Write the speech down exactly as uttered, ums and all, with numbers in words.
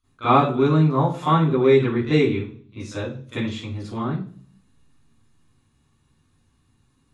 God willing, I'll find a way to repay you, he said, finishing his wine.